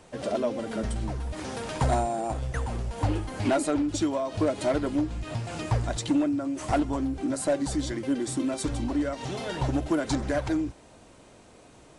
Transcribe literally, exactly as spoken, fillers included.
ta'ala wa barakatuhu. Na san cewa kuna tare da mu a cikin wannan album na Sadisi Sharife mai suna Sautin Murya, kuma kuna jin daɗin